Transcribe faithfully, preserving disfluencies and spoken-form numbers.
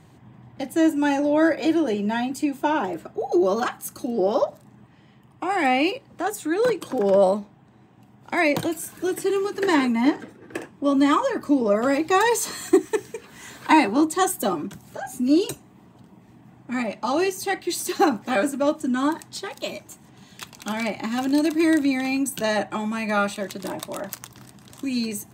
It says Mylor Italy nine two five. Ooh, well that's cool. All right, that's really cool. All right, let's let's hit them with the magnet. Well, now they're cooler, right, guys? All right, we'll test them. That's neat. All right, always check your stuff. I was about to not check it. All right, I have another pair of earrings that, oh my gosh, are to die for. Please